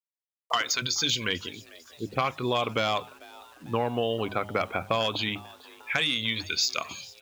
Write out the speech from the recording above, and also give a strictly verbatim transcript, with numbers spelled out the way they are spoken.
All right, so decision making. We talked a lot about normal, we talked about pathology. How do you use this stuff?